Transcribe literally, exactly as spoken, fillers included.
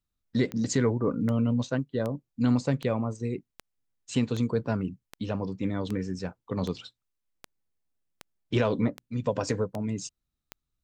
Le, le- se lo juro, no, no hemos tanqueado, no hemos tanqueado más de ciento cincuenta mil y la moto tiene dos meses ya con nosotros. Y la- me- mi papá se fue para Messi.